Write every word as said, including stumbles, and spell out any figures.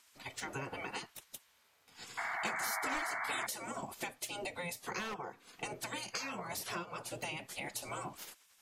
Picture that in a minute. If the stars appear to move fifteen degrees per hour, in three hours, how much would they appear to move?